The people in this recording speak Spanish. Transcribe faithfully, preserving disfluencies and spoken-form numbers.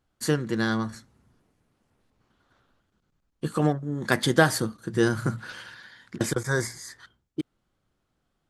Presente nada más. Es como un cachetazo que te da. La sensación-